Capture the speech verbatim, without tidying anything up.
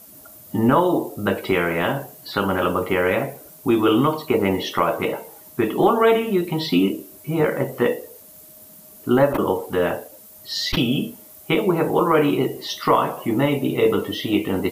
no bacteria, Salmonella bacteria, we will not get any stripe here. But already you can see here at the level of the C, here we have already a stripe. You may be able to see it in this